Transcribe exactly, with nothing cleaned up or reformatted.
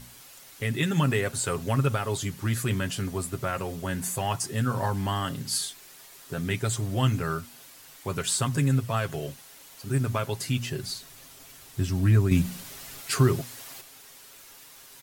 And in the Monday episode, one of the battles you briefly mentioned was the battle when thoughts enter our minds that make us wonder whether something in the Bible, something the Bible teaches, is really true.